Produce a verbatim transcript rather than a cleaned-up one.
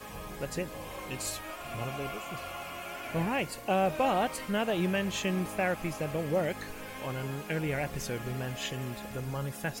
that's it. It's none of their business. Alright, uh, but now that you mentioned therapies that don't work, on an earlier episode we mentioned the manifesto